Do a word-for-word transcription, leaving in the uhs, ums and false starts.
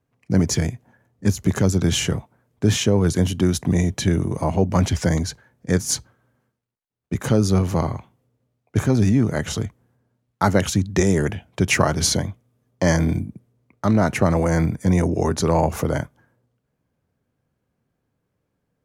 Let me tell you, it's because of this show. This show has introduced me to a whole bunch of things. It's because of uh, because of you, actually. I've actually dared to try to sing, and I'm not trying to win any awards at all for that.